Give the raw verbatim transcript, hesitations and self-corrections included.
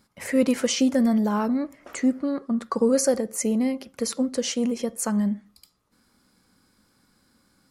Für die verschiedenen Lagen, Typen und Größe der Zähne gibt es unterschiedliche Zangen.